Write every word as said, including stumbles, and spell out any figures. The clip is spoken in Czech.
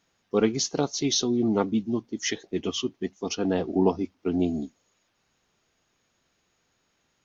Po registraci jsou jim nabídnuty všechny dosud vytvořené úlohy k plnění.